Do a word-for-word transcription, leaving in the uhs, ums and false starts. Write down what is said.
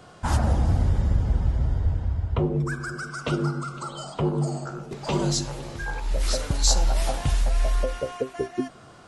Aku rasa